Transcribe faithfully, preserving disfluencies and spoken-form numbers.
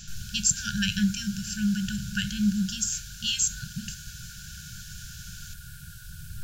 It's not like until from Bedok, but then Bugis is